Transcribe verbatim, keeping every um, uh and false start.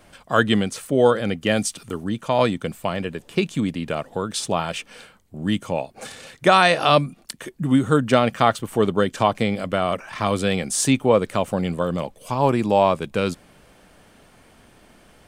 arguments for and against the recall. You can find it at kqed.org slash recall. Guy, um, we heard John Cox before the break talking about housing and CEQA, the California Environmental Quality Law that does